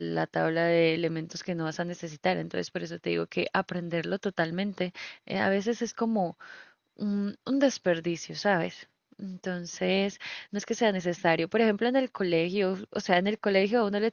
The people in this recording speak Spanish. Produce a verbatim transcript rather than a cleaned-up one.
la tabla de elementos que no vas a necesitar. Entonces, por eso te digo que aprenderlo totalmente eh, a veces es como un, un desperdicio, ¿sabes? Entonces, no es que sea necesario. Por ejemplo, en el colegio, o sea, en el colegio a uno le